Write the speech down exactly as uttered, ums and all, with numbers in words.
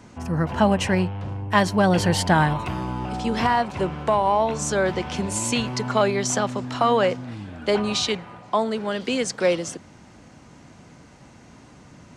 through her poetry as well as her style. If you have the balls or the conceit to call yourself a poet, then you should only want to be as great as the